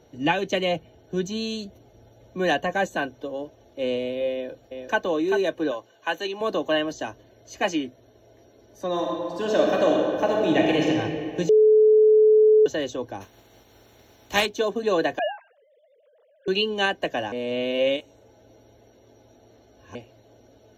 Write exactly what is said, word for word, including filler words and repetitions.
ラウチャで藤村隆さんと、えー、加藤優也プロ、初リモートを行いました。しかし、その出場者は加藤、加藤 P だけでしたが、藤どうしたでしょうか。体調不良だから、不倫があったから、えー